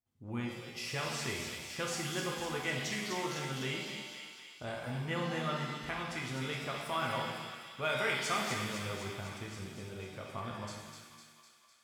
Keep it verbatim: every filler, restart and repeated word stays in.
with Chelsea. Chelsea Liverpool again, two draws in the league, uh, a nil-nil on penalties in the League Cup final. Well, a very exciting nil-nil with penalties in, in the League Cup final, wasn't it?